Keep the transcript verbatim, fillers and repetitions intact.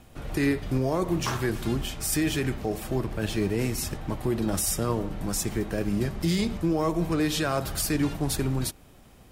ter um órgão de juventude, seja ele qual for, uma gerência, uma coordenação, uma secretaria, e um órgão colegiado, que seria o Conselho Municipal.